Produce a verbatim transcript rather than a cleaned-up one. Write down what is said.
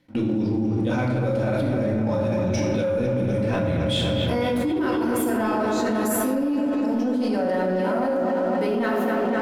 دو گروه یا هر دو طرفی برای ماده وجود داره بدون تمرین میشن. توی مباحث روانشناسی اونجور که یادم میاد به این